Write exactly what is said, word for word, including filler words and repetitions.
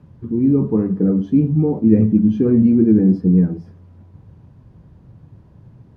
Influido por el krausismo y la institución libre de enseñanza.